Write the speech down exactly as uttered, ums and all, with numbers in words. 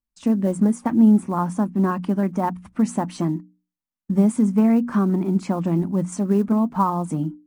Strabismus, that means loss of binocular depth perception. This is very common in children with cerebral palsy.